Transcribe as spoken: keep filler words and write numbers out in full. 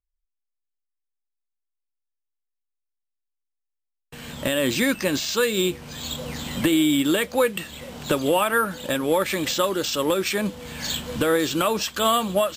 And as you can see, the liquid, the water and washing soda solution, there is no scum whatsoever.